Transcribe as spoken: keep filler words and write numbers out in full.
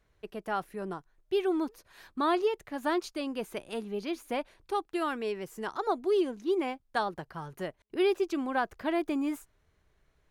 Memlekete Afyon'a. Bir umut. Maliyet kazanç dengesi el verirse topluyor meyvesini ama bu yıl yine dalda kaldı. Üretici Murat Karadeniz